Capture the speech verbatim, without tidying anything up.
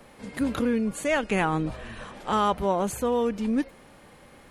Grün sehr gern, aber so die